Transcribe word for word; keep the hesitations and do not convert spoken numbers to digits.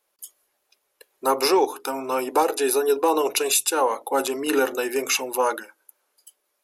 Na brzuch, tę najbardziej zaniedbaną część ciała, kładzie Miller największą wagę.